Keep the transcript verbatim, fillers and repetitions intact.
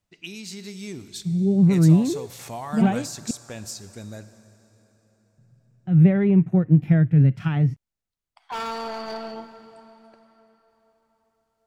Easy to use. Wolverine, it's also far right? less expensive, and that a very important character that ties. Uh...